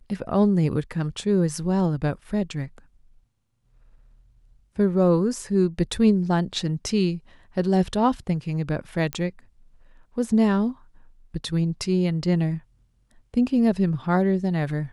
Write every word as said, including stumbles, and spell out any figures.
If only it would come true as well about Frederick. For Rose, who between lunch and tea had left off thinking about Frederick, was now, between tea and dinner, thinking of him harder than ever.